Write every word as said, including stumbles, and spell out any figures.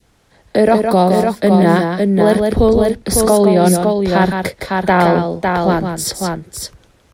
Yr ogof yna yn Lerpwl, ysgolion, parc, ardal, plant.